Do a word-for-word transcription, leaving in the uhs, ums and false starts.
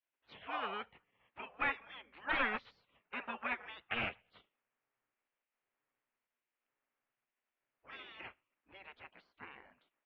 food, the way we dress, and the way we act. We need to take a stand